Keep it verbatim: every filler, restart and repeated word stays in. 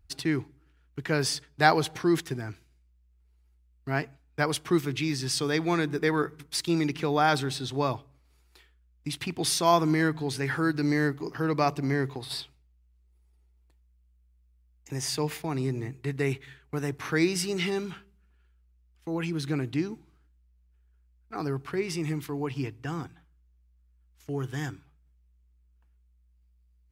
too, because that was proof to them, right? That was proof of Jesus. So they wanted that they were scheming to kill Lazarus as well. These people saw the miracles. They heard the miracle, heard about the miracles. And it's so funny, isn't it? Did they, were they praising him for what he was going to do? No, they were praising him for what he had done for them.